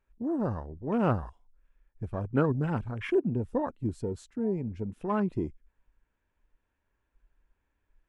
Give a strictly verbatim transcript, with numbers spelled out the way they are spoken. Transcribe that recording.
Well, well, if I'd known that, I shouldn't have thought you so strange and flighty.